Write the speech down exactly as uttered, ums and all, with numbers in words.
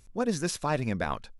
What is this fighting about?